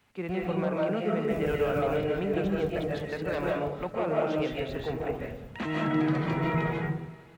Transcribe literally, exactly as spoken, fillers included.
Quieren informar que no deben vender oro al menos de mil doscientas pesetas gramo, lo cual no siempre se cumple.